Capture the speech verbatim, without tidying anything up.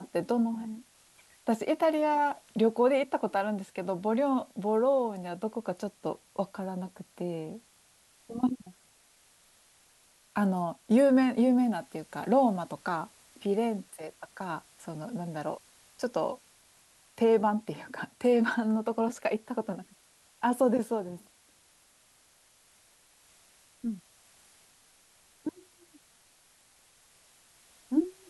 ってどの辺？私イタリア旅行で行ったことあるんですけど、ボリョボローニャどこかちょっとわからなくて、あの有名有名なっていうか、ローマとかフィレンツェとか、そのなんだろう、ちょっと定番っていうか定番のところしか行ったことなくて。あ、そうですそうです。うん。うん。